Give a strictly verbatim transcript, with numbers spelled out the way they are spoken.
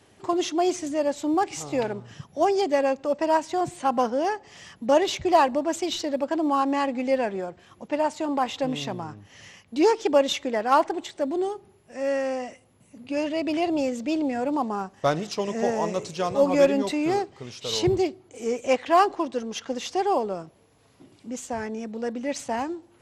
Konuşmayı sizlere sunmak istiyorum. on yedi Aralık'ta operasyon sabahı Barış Güler, babası İçişleri Bakanı Muammer Güler arıyor. Operasyon başlamış hmm. ama. Diyor ki Barış Güler, altı buçukta bunu e, görebilir miyiz bilmiyorum ama. Ben hiç onu e, anlatacağından o haberim görüntüyü, yoktu Kılıçdaroğlu. Şimdi e, ekran kurdurmuş Kılıçdaroğlu. Bir saniye bulabilirsem.